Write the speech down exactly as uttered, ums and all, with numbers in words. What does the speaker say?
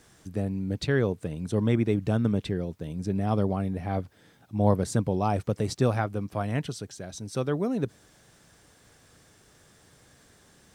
than material things, or maybe they've done the material things and now they're wanting to have more of a simple life, but they still have the financial success. And so they're willing to